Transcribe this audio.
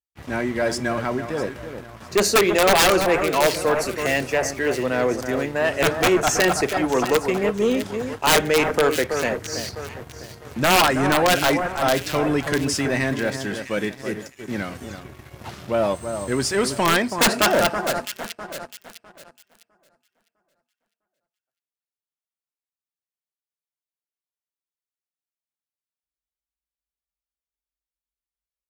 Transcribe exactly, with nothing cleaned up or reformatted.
Now you guys know how we did it. Just so you know, I was making all sorts of hand gestures when I was doing that, and it made sense if you were looking at me. I made perfect sense. No, you know what? I, I totally couldn't see the hand gestures, but it, it you know, well, it was, it was fine. It was good.